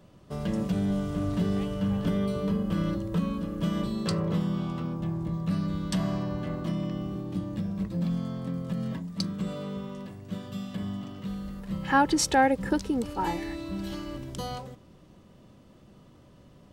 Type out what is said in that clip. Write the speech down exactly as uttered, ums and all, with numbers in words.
How to start a cooking fire.